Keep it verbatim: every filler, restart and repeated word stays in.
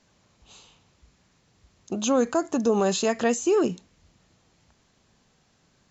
джой как ты думаешь я красивый